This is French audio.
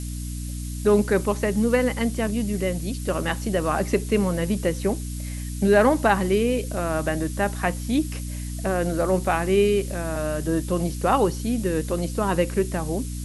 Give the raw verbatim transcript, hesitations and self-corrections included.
Donc pour cette nouvelle interview du lundi, je te remercie d'avoir accepté mon invitation. Nous allons parler euh, ben, de ta pratique, euh, nous allons parler euh, de ton histoire aussi, de ton histoire avec le tarot.